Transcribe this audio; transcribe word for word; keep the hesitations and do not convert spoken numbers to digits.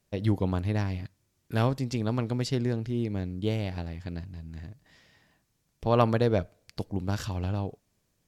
แต่อยู่กับมันให้ได้ฮะแล้วจริงๆแล้วมันก็ไม่ใช่เรื่องที่มันแย่อะไรขนาดนั้นนะฮะเพราะเราไม่ได้แบบตกหลุมรักเขาแล้วเรา